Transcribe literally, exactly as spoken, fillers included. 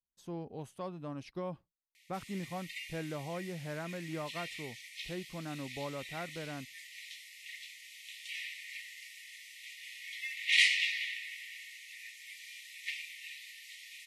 و استاد دانشگاه وقتی میخوان پله های هرم لیاقت رو طی کنن و بالاتر برن